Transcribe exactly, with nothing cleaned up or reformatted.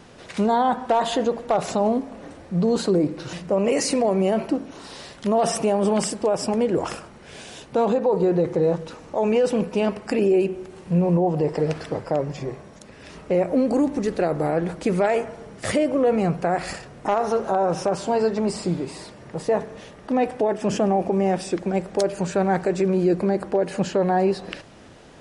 na taxa de ocupação dos leitos. Então, nesse momento, nós temos uma situação melhor. Então, eu revoguei o decreto, ao mesmo tempo criei, no novo decreto que eu acabo de ver, é, um grupo de trabalho que vai regulamentar as, as ações admissíveis, tá certo? Como é que pode funcionar o comércio, como é que pode funcionar a academia, como é que pode funcionar isso.